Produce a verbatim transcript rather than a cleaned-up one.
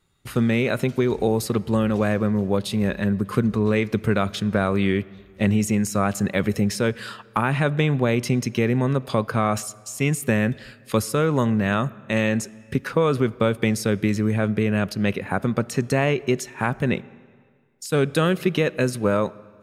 For me, I think we were all sort of blown away when we were watching it, and we couldn't believe the production value and his insights and everything. So I have been waiting to get him on the podcast since then for so long now. And because we've both been so busy, we haven't been able to make it happen. But today it's happening. So don't forget as well,